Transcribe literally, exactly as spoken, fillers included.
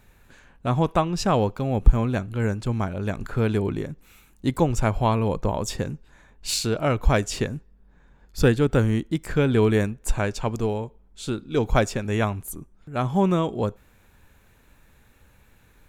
然后当下我跟我朋友两个人就买了两颗榴莲，一共才花了我多少钱？十二块钱，所以就等于一颗榴莲才差不多是六块钱的样子。然后呢，我